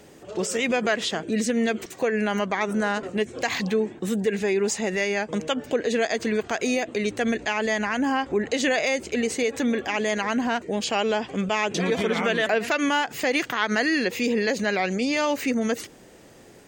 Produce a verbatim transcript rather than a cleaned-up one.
وصعيبة برشا. يلزمنا كلنا مع بعضنا نتحدوا ضد الفيروس هذايا، نطبقوا الإجراءات الوقائية اللي تم الإعلان عنها والإجراءات اللي سيتم الإعلان عنها، وإن شاء الله من بعد يخرج بلاغ. فما فريق عمل فيه اللجنة العلمية وفيه ممثل